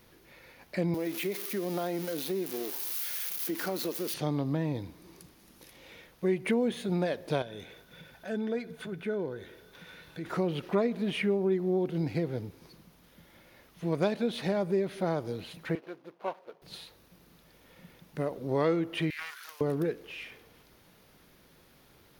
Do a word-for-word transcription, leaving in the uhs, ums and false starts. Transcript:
and reject your name as evil because of the Son of Man. Rejoice in that day and leap for joy, because great is your reward in heaven. For that is how their fathers treated the prophets. But woe to you who are rich,